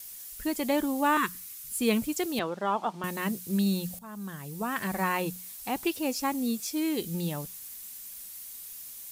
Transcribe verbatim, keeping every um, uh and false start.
เพื่อจะได้รู้ว่าเสียงที่เจ้าเหมียวร้องออกมานั้นมีความหมายว่าอะไรแอปพลิเคชันนี้ชื่อเหมียว